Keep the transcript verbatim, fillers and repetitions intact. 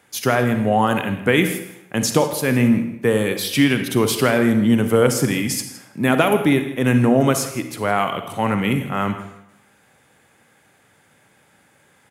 Australian wine and beef and stop sending their students to Australian universities. Now, that would be an enormous hit to our economy. Um,